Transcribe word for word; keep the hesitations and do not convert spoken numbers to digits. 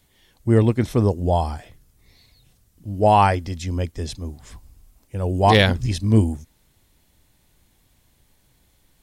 We are looking for the why. Why did you make this move? You know, why yeah. these move?